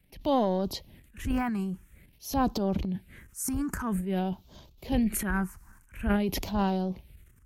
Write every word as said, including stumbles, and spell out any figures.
bod rhieni Sadwrn sy'n cofio cyntaf rhaid cael.